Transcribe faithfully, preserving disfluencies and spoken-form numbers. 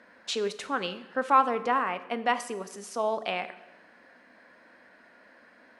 She was twenty, her father died, and Bessie was his sole heir.